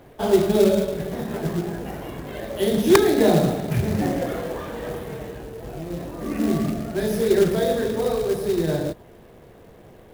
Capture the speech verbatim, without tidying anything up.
Probably could. And chewing gum. Let's see, her favorite quote, let's see, uh,